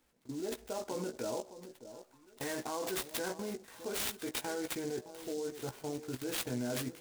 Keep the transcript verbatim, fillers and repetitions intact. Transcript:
lift up on the belt, and I'll just gently push the carriage unit towards the home position. As you